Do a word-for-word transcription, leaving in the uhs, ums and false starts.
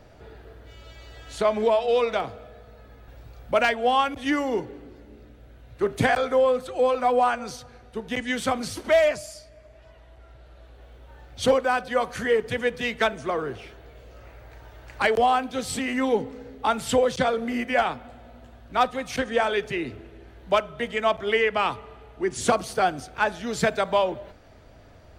some who are older. But I want you to tell those older ones to give you some space so that your creativity can flourish. I want to see you on social media, not with triviality, but bigging up labor with substance as you set about